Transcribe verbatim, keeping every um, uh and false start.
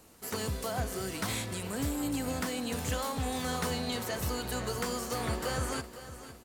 Позорі, ні ми, ні вони, ні в чому на винні, вся суть у безглуздому казу.